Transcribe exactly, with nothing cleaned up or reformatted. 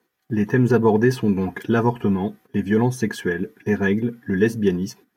Les thèmes abordés sont donc l'avortement, les violences sexuelles, les règles, le lesbianisme...